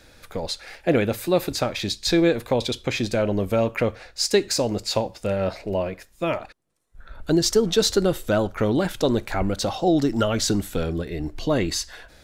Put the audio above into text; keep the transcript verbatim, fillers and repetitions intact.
of course. Anyway, the fluff attaches to it, of course, just pushes down on the Velcro, sticks on the top there like that. And there's still just enough Velcro left on the camera to hold it nice and firmly in place.